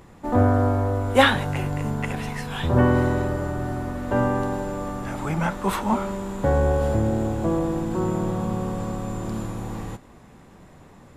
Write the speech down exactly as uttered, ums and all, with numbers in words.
Yeah, everything's fine. Have we met before?